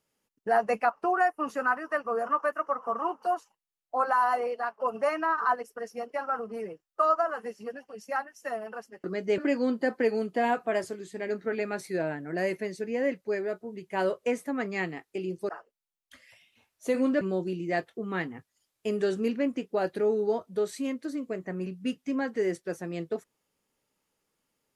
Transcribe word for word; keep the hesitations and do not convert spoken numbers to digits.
las de captura de funcionarios del gobierno Petro por corruptos o la de la condena al expresidente Álvaro Uribe. Todas las decisiones judiciales se deben respetar. Pregunta, pregunta para solucionar un problema ciudadano. La Defensoría del Pueblo ha publicado esta mañana el informe. Segunda, movilidad humana. En dos mil veinticuatro hubo doscientas cincuenta mil víctimas de desplazamiento